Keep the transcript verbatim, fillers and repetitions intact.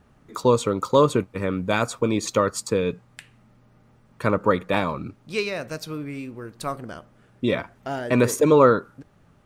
closer and closer to him, that's when he starts to kind of break down. Yeah, yeah, that's what we were talking about. Yeah, uh, and a similar